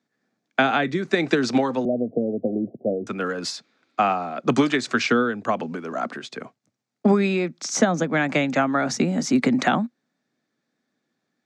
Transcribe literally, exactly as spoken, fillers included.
Uh, I do think there's more of a level player with the Leafs players than there is uh, the Blue Jays for sure, and probably the Raptors too. We it sounds like we're not getting John Morosi, as you can tell.